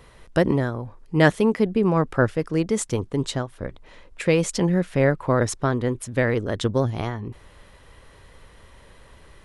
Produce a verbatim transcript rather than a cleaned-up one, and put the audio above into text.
But no, nothing could be more perfectly distinct than Chelford, traced in her fair correspondent's very legible hand.